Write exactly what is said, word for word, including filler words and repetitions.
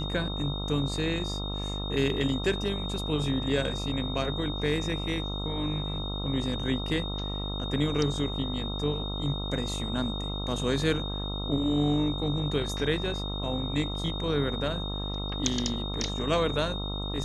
táctica. Entonces eh, el Inter tiene muchas posibilidades. Sin embargo, el P S G con, con Luis Enrique ha tenido un resurgimiento impresionante. Pasó de ser un conjunto de estrellas a un equipo de verdad. Y pues yo la verdad